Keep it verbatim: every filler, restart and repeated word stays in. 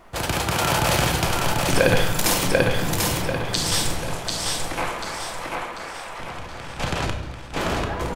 Dead. Dead. Dead.